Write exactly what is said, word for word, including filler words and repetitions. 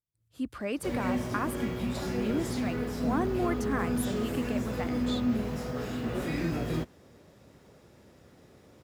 He prayed to God, asking him to renew his strength one more time so he could get revenge.